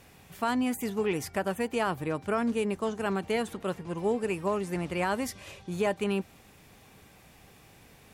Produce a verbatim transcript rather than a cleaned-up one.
Φάνειας της Βουλής. Καταθέτει αύριο πρώην Γενικός Γραμματέας του Πρωθυπουργού Γρηγόρης Δημητριάδης για την